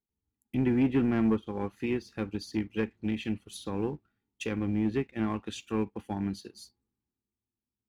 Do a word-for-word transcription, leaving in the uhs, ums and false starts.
Individual members of Orpheus have received recognition for solo, chamber music, and orchestral performances.